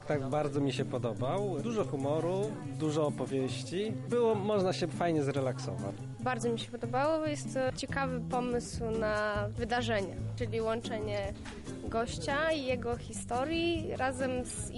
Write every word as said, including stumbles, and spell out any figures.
Tak bardzo mi się podobał. Dużo humoru, dużo opowieści. Było, można się fajnie zrelaksować. Bardzo mi się podobało. Jest to ciekawy pomysł na wydarzenie, czyli łączenie gościa i jego historii razem z